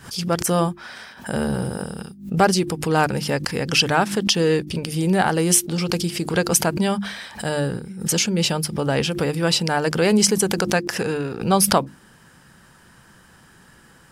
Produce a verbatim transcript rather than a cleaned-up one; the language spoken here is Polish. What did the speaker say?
takich bardzo e, bardziej popularnych jak, jak żyrafy czy pingwiny, ale jest dużo takich figurek. Ostatnio, e, w zeszłym miesiącu bodajże, pojawiła się na Allegro. Ja nie śledzę tego tak e, non-stop.